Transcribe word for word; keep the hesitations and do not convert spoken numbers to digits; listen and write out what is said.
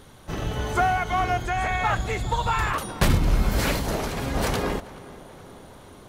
Feu à volonté! C'est parti, je bombarde!